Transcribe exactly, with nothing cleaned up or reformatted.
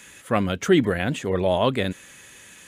from a tree branch or log, and